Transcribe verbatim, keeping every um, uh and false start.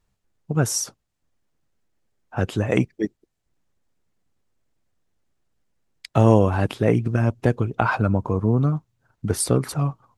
وبس. هتلاقيك بت... اه هتلاقيك بقى بتاكل احلى مكرونة بالصلصة،